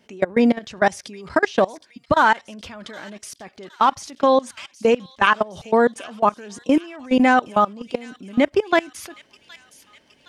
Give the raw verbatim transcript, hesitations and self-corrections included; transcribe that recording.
the arena to rescue Herschel, but encounter unexpected obstacles. They battle hordes of walkers in the arena while Negan manipulates